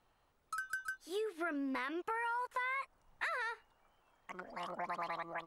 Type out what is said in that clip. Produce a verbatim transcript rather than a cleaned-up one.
You remember all that? Uh-huh.